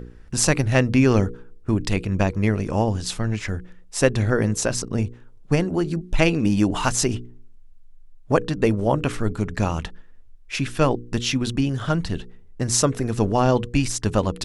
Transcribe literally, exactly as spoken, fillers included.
The second-hand dealer, who had taken back nearly all his furniture, said to her incessantly, "When will you pay me, you hussy?" What did they want of her, good God? She felt that she was being hunted, and something of the wild beast developed